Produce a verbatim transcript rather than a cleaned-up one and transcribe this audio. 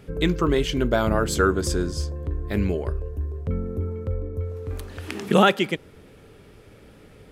information about our services, and more. If you like, you can